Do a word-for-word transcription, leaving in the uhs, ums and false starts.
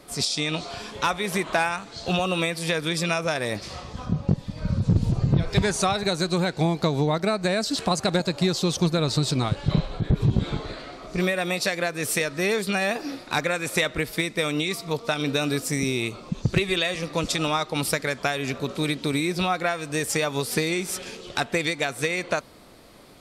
assistindo a visitar o Monumento Jesus de Nazaré. E a T V Sage, Gazeta do Recôncavo, agradece o espaço que é aberto aqui, as suas considerações finais. Primeiramente, agradecer a Deus, né? Agradecer a prefeita Eunice por estar me dando esse privilégio de continuar como secretário de Cultura e Turismo. Agradecer a vocês, a T V Gazeta,